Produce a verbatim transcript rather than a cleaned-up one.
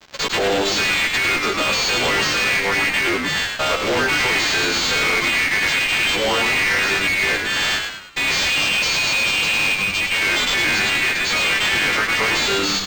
Every choices.